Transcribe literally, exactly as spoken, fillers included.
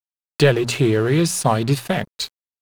Deleterious side effect.